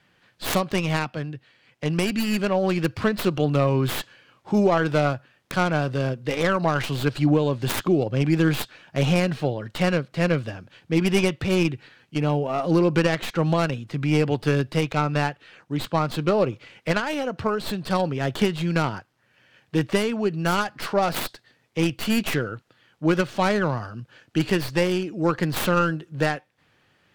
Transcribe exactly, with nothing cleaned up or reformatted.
something happened, and maybe even only the principal knows who are the kind of the, the air marshals, if you will, of the school. Maybe there's a handful or ten of ten of them. Maybe they get paid, you know, a little bit extra money to be able to take on that responsibility. And I had a person tell me, I kid you not, that they would not trust a teacher with a firearm because they were concerned that